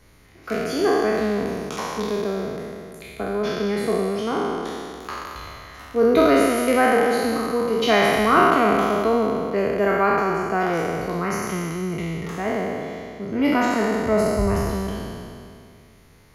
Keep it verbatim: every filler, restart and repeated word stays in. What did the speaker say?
картина, поэтому подложка не особо нужна. Вот, ну, только если заливать, допустим, какую-то часть маркером, а потом дорабатывать детали фломастером и так далее. Мне кажется, это просто фломастером.